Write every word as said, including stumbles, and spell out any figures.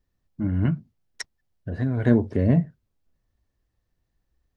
음, 자, 생각을 해볼게.